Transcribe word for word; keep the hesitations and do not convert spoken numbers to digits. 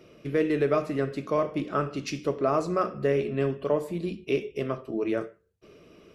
Livelli elevati di anticorpi anticitoplasma dei neutrofili e ematuria.